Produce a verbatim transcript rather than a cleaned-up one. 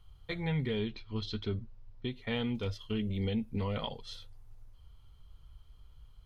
eigenen Geld rüstete Bingham das Regiment neu aus.